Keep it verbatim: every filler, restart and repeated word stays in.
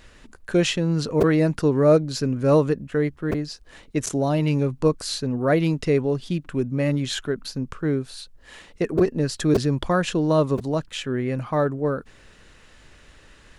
cushions, oriental rugs, and velvet draperies, its lining of books and writing table heaped with manuscripts and proofs. It witnessed to his impartial love of luxury and hard work.